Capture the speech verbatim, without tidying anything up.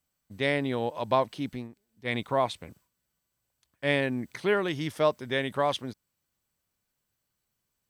Daniel about keeping Danny Crossman. And clearly he felt that Danny Crossman